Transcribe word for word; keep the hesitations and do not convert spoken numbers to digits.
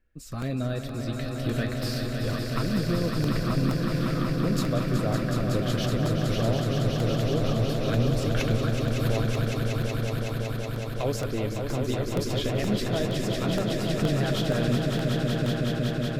Cyanide-Musik direkt ja, anhören kann und zum Beispiel sagen kann, welche Stimme ein Musikstück vorkommt. Außerdem kann sie akustische Ähnlichkeit zu anderen Titeln herstellen.